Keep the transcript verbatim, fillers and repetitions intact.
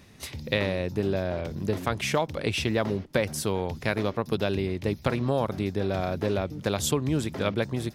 eh, del, del funk shop e scegliamo un pezzo che arriva proprio dalle, dai primordi della, della, della soul music, della black music